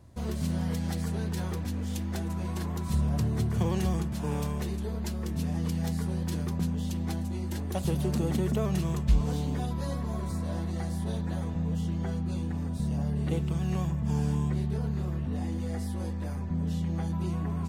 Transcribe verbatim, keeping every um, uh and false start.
Oh no, no. I swear to God, they don't know. They don't know.